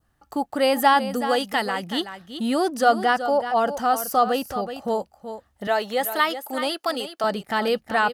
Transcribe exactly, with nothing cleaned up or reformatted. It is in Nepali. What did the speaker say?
कुक्रेजा दुवैका लागि, यो जग्गाको अर्थ सबै थोक हो र यसलाई कुनै पनि तरिकाले प्राप्त